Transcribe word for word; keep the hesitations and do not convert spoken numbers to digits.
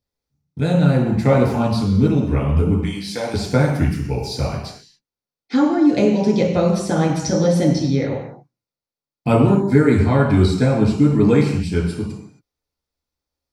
Then I would try to find some middle ground that would be satisfactory for both sides. How were you able to get both sides to listen to you? I worked very hard to establish good relationships with